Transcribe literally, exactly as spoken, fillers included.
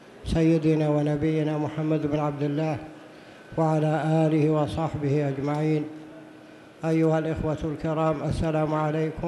سيدنا ونبينا محمد بن عبد الله وعلى آله وصحبه أجمعين. أيها الإخوة الكرام، السلام عليكم